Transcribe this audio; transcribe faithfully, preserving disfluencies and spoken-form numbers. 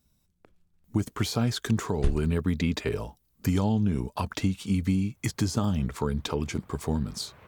With precise control in every detail, the all-new Optiq E V is designed for intelligent performance.